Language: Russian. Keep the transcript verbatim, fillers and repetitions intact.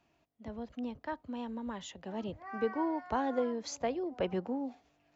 да вот мне как моя мамаша говорит бегу падаю встаю побегу